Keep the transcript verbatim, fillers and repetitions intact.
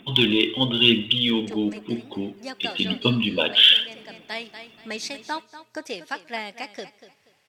André André Biogo Trong máy tính, Poco giao était cờ l'élu homme du match. Game cầm tay, máy sấy tóc có thể phát ra các cực